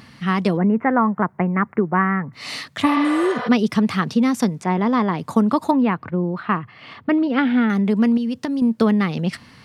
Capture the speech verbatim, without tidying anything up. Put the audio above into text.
นะคะเดี๋ยววันนี้จะลองกลับไปนับดูบ้างคราวนี้มาอีกคำถามที่น่าสนใจและหลายๆคนก็คงอยากรู้ค่ะมันมีอาหารหรือมันมีวิตามินตัวไหนไหมคะ